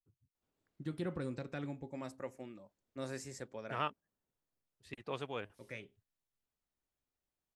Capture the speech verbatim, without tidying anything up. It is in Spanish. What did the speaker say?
Yo quiero preguntarte algo un poco más profundo. No sé si se podrá. Ajá. Sí, todo se puede. Ok.